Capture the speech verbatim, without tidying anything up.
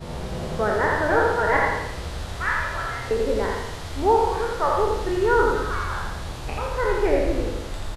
ଗଲାଥର ଖରା ହେଇଥିଲା ମୋ ସବୁ ପ୍ରିୟ ଏଥର ଖେଳିଥିଲି।